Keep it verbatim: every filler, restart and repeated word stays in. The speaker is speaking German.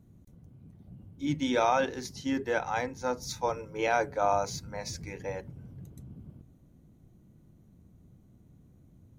Ideal ist hier der Einsatz von Mehrgas-Messgeräten.